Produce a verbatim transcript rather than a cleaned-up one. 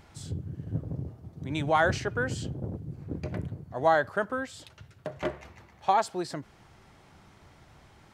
We need wire strippers, our wire crimpers, possibly some